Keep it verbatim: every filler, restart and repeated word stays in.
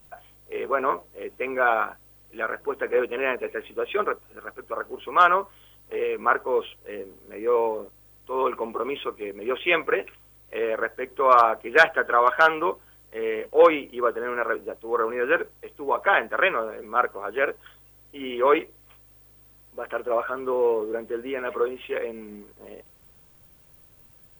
eh, bueno, eh, tenga la respuesta que debe tener ante esta situación respecto a recursos humanos. Eh, Marcos eh, me dio todo el compromiso que me dio siempre eh, respecto a que ya está trabajando. Eh, hoy iba a tener una, ya estuvo reunido ayer, estuvo acá en terreno en Marcos ayer, y hoy va a estar trabajando durante el día en la provincia, en, eh,